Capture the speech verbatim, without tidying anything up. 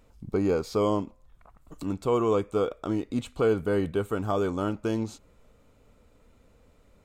But yeah, so um, in total, like the, I mean, each player is very different how they learn things.